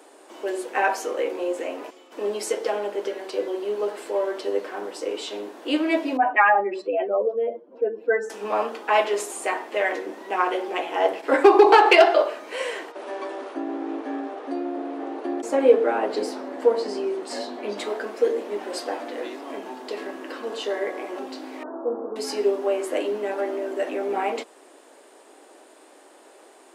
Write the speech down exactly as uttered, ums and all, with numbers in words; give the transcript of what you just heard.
was absolutely amazing. When you sit down at the dinner table, you look forward to the conversation. Even if you might not understand all of it for the first month, I just sat there and nodded my head for a while. Study abroad just forces you into a completely new perspective and different culture and introduces you to ways that you never knew that your mind